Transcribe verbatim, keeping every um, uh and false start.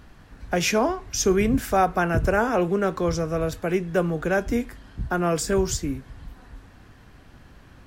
Això sovint fa penetrar alguna cosa de l'esperit democràtic en el seu si.